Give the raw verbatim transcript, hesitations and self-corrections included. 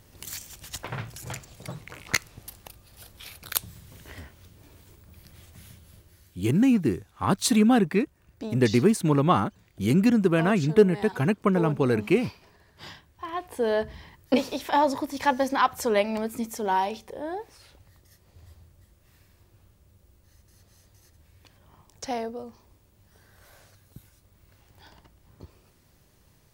என்ன இது ஆச்சரியமா இருக்கு! இந்த டிவைஸ் மூலமா எங்கிருந்து வேணா இன்டர்நெட்ட கனெக்ட் பண்ணலாம் போல இருக்கே. Warte, ich ich versuche dich gerade ein bisschen abzulenken, damit es nicht zu leicht ist. Table.